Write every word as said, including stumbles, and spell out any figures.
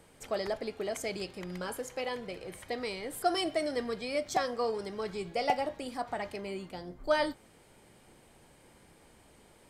¿Cuál es la película o serie que más esperan de este mes? Comenten un emoji de chango o un emoji de lagartija para que me digan cuál.